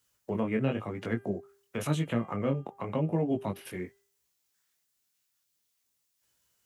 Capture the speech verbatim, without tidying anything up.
워낙 옛날에 가기도 했고 사실 그냥 안 간, 안 간 거라고 봐도 돼.